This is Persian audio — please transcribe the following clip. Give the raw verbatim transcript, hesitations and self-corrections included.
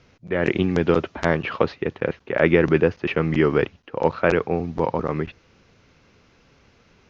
در این مداد پنج خاصیت است که اگر به دستشان بیاوری تا آخر عمر با آرامش